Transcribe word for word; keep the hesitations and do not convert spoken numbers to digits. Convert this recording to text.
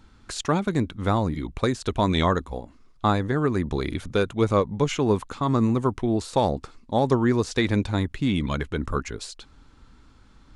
Extravagant value placed upon the article. I verily believe that with a bushel of common Liverpool salt, all the real estate in Taipei might have been purchased.